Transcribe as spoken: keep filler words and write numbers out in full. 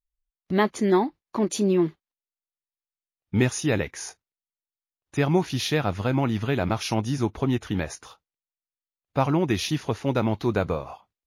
Maintenant, continuons. Merci Alex. Thermo Fisher a vraiment livré la marchandise au premier trimestre. Parlons des chiffres fondamentaux d'abord.